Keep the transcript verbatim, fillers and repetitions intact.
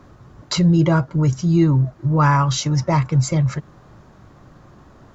to meet up with you while she was back in San Francisco.